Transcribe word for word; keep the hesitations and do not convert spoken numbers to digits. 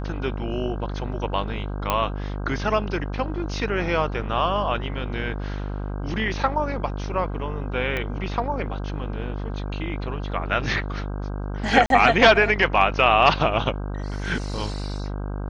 같은데도 막 전무가 많으니까 그 사람들이 평균치를 해야 되나? 아니면은 우리 상황에 맞추라 그러는데 우리 상황에 맞추면은 솔직히 결혼식 안 하는 거 안 해야 되는 게 맞아. 어.